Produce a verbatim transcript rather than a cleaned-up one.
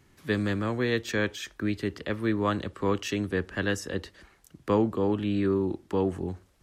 The Memorial Church greeted everyone approaching the palace at Bogolyubovo.